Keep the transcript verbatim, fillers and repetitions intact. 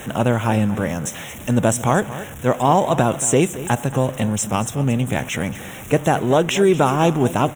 and other high-end brands. And the best part? They're all about safe, ethical, and responsible manufacturing. Get that luxury vibe without